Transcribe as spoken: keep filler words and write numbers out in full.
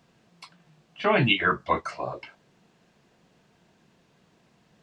Join the Ear Book Club.